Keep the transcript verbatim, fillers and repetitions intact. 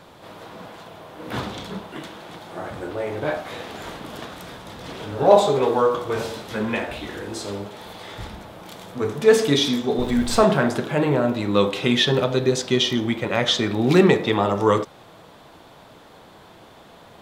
All right, then laying it back. And we're also going to work with the neck here. And so with disc issue, what we'll do sometimes, depending on the location of the disc issue, we can actually limit the amount of rotation.